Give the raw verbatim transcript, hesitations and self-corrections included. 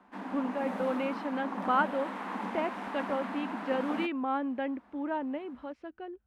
हुनकर डोनेशनक बादो टैक्स कटौतीक जरूरी मानदंड पूरा नहि भऽ सकल।